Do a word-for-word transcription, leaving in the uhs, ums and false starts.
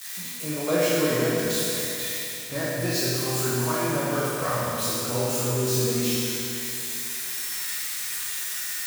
Intellectually hectic state, that visit offered quite a number of problems of cultural elucidation.